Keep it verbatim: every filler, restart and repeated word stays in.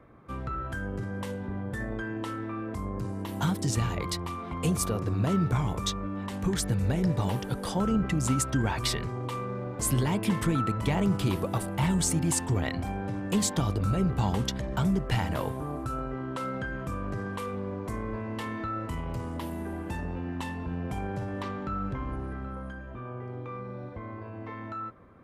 After that, install the main board. Push the main board according to this direction. Slightly break the guiding cable of L C D screen. Install the main board on the panel.